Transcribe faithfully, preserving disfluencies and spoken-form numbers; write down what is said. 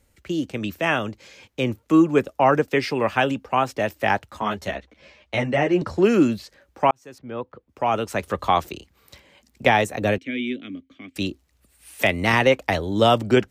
P can be found in food with artificial or highly processed fat content. And that includes processed milk products like for coffee. Guys, I got to tell you, I'm a coffee fanatic. I love good